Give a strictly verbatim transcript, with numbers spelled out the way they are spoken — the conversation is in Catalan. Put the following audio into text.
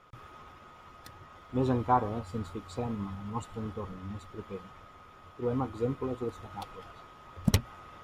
Més encara, si ens fixem en el nostre entorn més proper, trobem exemples destacables.